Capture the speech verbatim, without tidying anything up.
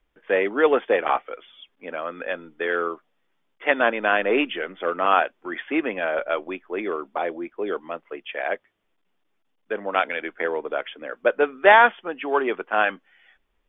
say, real estate office, you know, and, and their ten ninety-nine agents are not receiving a, a weekly or biweekly or monthly check, then we're not going to do payroll deduction there. But the vast majority of the time,